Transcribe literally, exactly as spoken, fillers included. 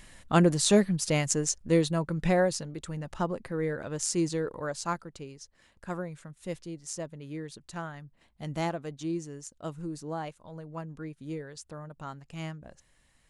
Under the circumstances, there is no comparison between the public career of a Caesar or a Socrates, covering from fifty to seventy years of time, and that of a Jesus, of whose life only one brief year is thrown upon the canvas.